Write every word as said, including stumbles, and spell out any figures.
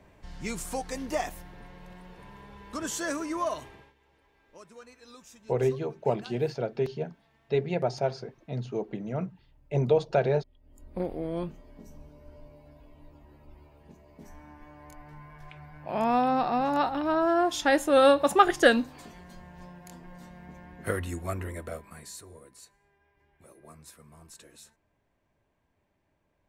You fucking deaf. Gonna say who you are? Or do I need to loosen your Por ello, cualquier estrategia debía basarse, en su opinión, en dos tareas. Uh-oh. Ah, ah, ah, scheiße. Was mache ich denn? Heard you wondering about my swords. Well, one's for monsters.